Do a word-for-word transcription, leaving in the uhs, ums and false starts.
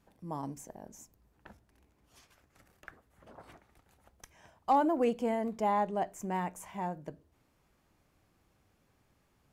Mom says. On the weekend, Dad lets Max have the